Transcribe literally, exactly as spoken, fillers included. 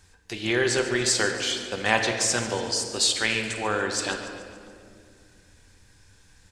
The years of research, the magic symbols, the strange words, and